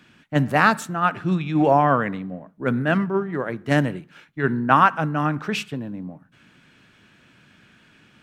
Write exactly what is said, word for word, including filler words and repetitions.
And that's not who you are anymore. Remember your identity. You're not a non-Christian anymore.